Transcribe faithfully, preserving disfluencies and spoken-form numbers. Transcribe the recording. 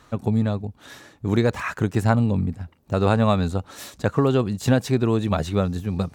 고민하고 우리가 다 그렇게 사는 겁니다. 나도 환영하면서 자 클로즈업 지나치게 들어오지 마시기 바랍니다. 좀